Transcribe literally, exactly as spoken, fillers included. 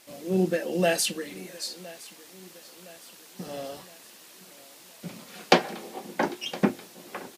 a little bit less radius. Uh,